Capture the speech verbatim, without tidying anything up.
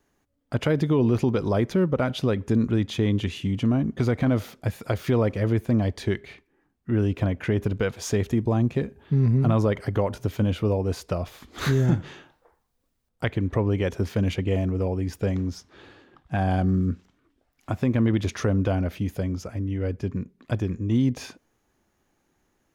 I tried to go a little bit lighter, but actually like didn't really change a huge amount because I kind of, I, th- I feel like everything I took really kind of created a bit of a safety blanket. Mm-hmm. And I was like, I got to the finish with all this stuff. Yeah. I can probably get to the finish again with all these things. Um, I think I maybe just trimmed down a few things that I knew I didn't, I didn't need.